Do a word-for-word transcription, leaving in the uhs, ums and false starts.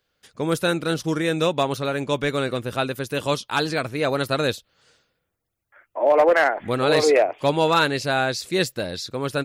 ¿Cómo están transcurriendo? Vamos a hablar en COPE con el concejal de festejos, Alex García. Buenas tardes. Hola, buenas. Bueno, Alex, días. ¿Cómo van esas fiestas? ¿Cómo están